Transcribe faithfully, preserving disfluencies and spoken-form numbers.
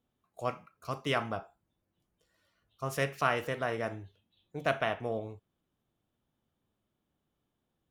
โค้ชเขาเตรียมแบบเขาเซตไฟเซตอะไรกันตั้งแต่แปดโมง